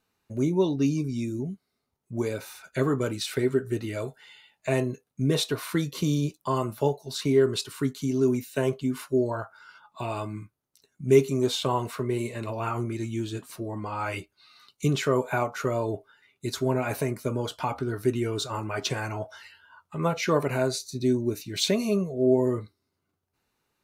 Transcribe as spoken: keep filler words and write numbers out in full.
we will leave you with everybody's favorite video. And Mister Freaky on vocals here, Mister Freaky Louie, thank you for um, making this song for me and allowing me to use it for my intro, outro. It's one of, I think, the most popular videos on my channel. I'm not sure if it has to do with your singing or